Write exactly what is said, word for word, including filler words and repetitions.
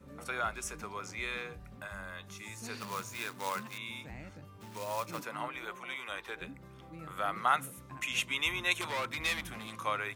افتادی بنده سه تا بازی چیز سه تا بازی واردی با تاتنهام، لیورپول و یونایتد و من پیش بینیم اینه که واردی نمیتونه این کارایی